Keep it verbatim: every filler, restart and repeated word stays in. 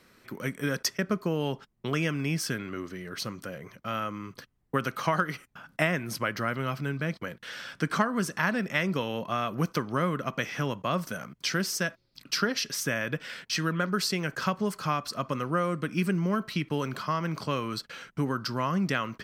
a, a typical Liam Neeson movie or something, um, where the car ends by driving off an embankment. The car was at an angle uh, with the road up a hill above them. Trish said, Trish said she remembers seeing a couple of cops up on the road, but even more people in common clothes who were drawing down